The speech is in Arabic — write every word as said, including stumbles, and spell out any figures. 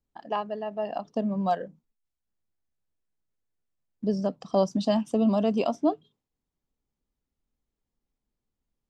لعبة اللعبة اكتر من مرة. بالظبط، خلاص مش هنحسب المرة دي اصلا.